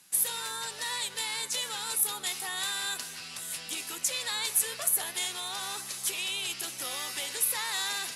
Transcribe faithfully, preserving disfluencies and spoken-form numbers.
そんなイメージを染めたぎこちない翼でもきっと飛べるさ